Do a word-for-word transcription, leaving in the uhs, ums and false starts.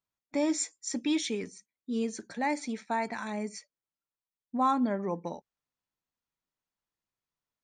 This species is classified as vulnerable.